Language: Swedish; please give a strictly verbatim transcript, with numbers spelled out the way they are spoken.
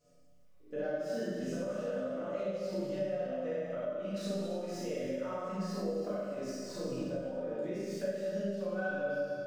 Det där psykiska var känner man är så jävla peppad. Gick så bra i serien. Allting såg faktiskt så himla bra ut. Visst, specifikt var värdelöst.